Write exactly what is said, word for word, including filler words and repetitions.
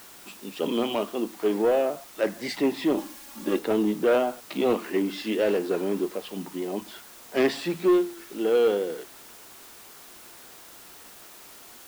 Nous sommes même en train de prévoir la distinction des candidats qui ont réussi à l'examen de façon brillante, ainsi que le